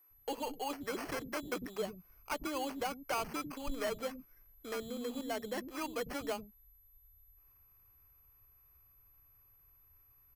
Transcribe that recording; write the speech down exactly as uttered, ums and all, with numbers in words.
ਉਹ ਉਸਦੇ ਸਿਰ ਤੇ ਡਿੱਗ ਗਿਆ ਅਤੇ ਉਸਦਾ ਕਾਫੀ ਖੂਨ ਵਹਿ ਗਿਆ। ਮੈਨੂੰ ਨਹੀਂ ਲੱਗਦਾ ਕਿ ਉਹ ਬਚੇਗਾ।